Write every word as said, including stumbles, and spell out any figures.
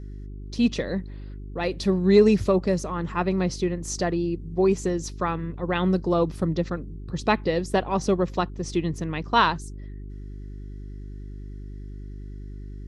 teacher, right, to really focus on having my students study voices from around the globe from different perspectives that also reflect the students in my class.